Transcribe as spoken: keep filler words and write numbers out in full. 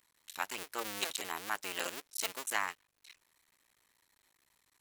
phá thành công nhiều chuyên án ma túy lớn xuyên quốc gia.